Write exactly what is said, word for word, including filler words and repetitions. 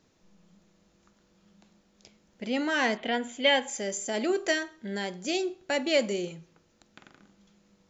Прямая трансляция салюта на День Победы.